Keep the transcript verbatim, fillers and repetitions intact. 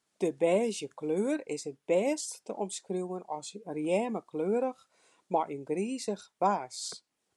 De bêzje kleur is it bêst te omskriuwen as rjemmekleurich mei in grizich waas.